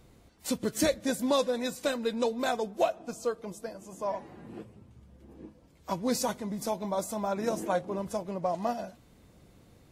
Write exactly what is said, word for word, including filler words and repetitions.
to protect his mother and his family no matter what the circumstances are. I wish I can be talking about somebody else's life, but I'm talking about mine.